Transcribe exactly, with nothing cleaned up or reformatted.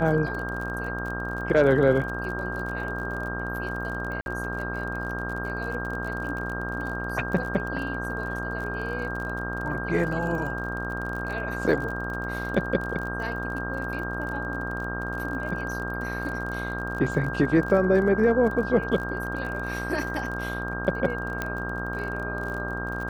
Ah, claro, claro. Y cuando, claro, uno va a una fiesta, no voy a decirle a mi amigo, ya cabros, ponga el link. No, se puede aquí, se puede pasarla bien. ¿Por qué no? Claro. Hacemos. ¿Sabes qué tipo de fiesta figurar eso? ¿En qué fiesta andáis metida vos, Consuelo? Es claro. eh, pero,